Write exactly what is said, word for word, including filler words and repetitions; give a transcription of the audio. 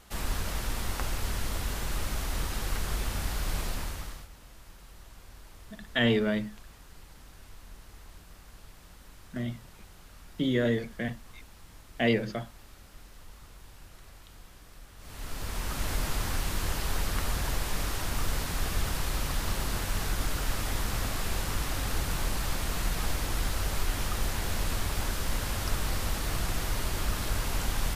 ايوه ايوه ايوه ايوه ايوه فاهم. ايوه صح.